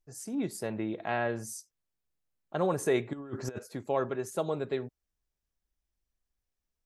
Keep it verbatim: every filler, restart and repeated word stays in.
to see you, Cindy, as, I don't want to say a guru because that's too far, but as someone that they